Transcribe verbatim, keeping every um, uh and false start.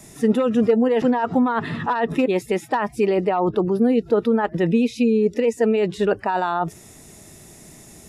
În Giurgiu de Mureș până acum altfel este stațiile de autobuz, nu e tot una de vii și trebuie să mergi ca la